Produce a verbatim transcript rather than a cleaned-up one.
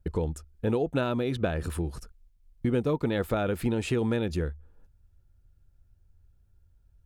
komt en de opname is bijgevoegd. U bent ook een ervaren financieel manager.